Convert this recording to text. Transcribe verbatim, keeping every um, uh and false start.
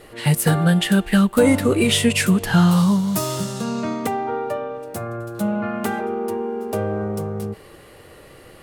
还攒满车票，归途一时出逃。